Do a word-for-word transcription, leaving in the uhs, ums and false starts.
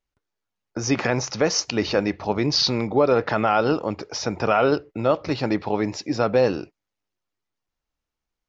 Sie grenzt westlich an die Provinzen Guadalcanal und Central, nördlich an die Provinz Isabel.